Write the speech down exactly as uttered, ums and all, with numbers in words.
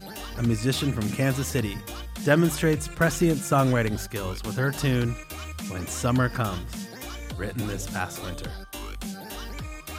a musician from Kansas City, demonstrates prescient songwriting skills with her tune, When Summer Comes, written this past winter.